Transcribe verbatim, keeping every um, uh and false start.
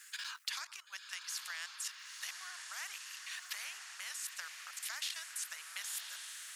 Talking with these friends, they weren't ready. They missed their professions. They missed the